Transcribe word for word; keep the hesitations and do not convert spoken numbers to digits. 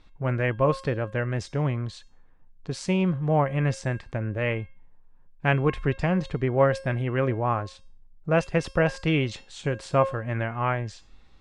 when they boasted of their misdoings, to seem more innocent than they, and would pretend to be worse than he really was, lest his prestige should suffer in their eyes.